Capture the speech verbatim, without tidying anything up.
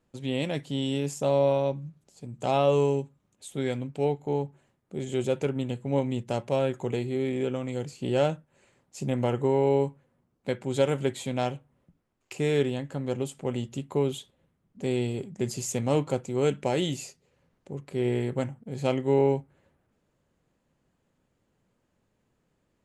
Pues bien, aquí estaba sentado, estudiando un poco, pues yo ya terminé como mi etapa del colegio y de la universidad. Sin embargo, me puse a reflexionar qué deberían cambiar los políticos de- del sistema educativo del país, porque bueno, es algo